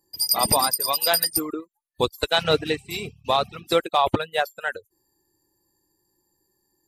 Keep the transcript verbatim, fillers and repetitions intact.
పాపం ఆ శివంగాన్ని చూడు, పుస్తకాన్ని వదిలేసి బాత్రూమ్ తోటి కాపులం చేస్తున్నాడు.